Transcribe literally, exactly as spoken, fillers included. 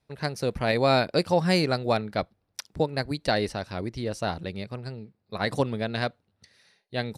ค่อนข้างเซอร์ไพรส์ว่าเอ้ยเขาให้รางวัลกับพวกนักวิจัยสาขาวิทยาศาสตร์อะไรเงี้ยค่อนข้างหลายคนเหมือนกันนะครับอย่าง